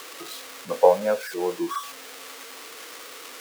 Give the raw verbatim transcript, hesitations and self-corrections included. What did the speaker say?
наполнявшего душу.